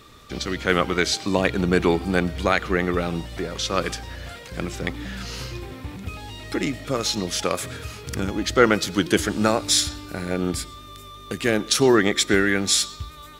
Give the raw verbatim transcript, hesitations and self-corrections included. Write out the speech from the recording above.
And so we came up with this light in the middle and then black ring around the outside kind of thing. Pretty personal stuff. Uh, we experimented with different nuts, and again, touring experience.